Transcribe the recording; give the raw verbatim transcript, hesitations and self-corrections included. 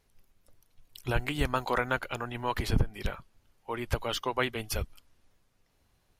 Langile emankorrenak anonimoak izaten dira, horietako asko bai behintzat.